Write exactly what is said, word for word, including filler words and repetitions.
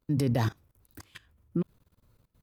ndịda